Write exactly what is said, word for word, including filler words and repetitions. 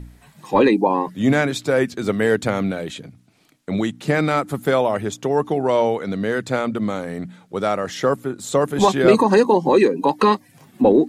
凱利話 The United States is a maritime nation, and we cannot fulfill our historical role in the maritime domain without our surface, surface ship. 美國係一個海洋國家，冇